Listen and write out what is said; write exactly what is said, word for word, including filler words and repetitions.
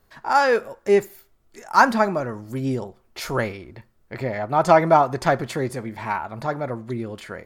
Uh, if I'm talking about a real trade, okay, I'm not talking about the type of trades that we've had. I'm talking about a real trade.